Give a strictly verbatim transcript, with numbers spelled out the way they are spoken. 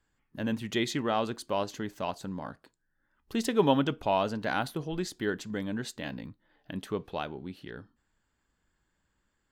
and then through J C Ryle's expository thoughts on Mark. Please take a moment to pause and to ask the Holy Spirit to bring understanding and to apply what we hear.